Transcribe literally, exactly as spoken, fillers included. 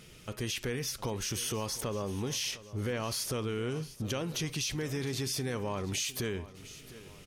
Ateşperest komşusu hastalanmış ve hastalığı can çekişme derecesine varmıştı.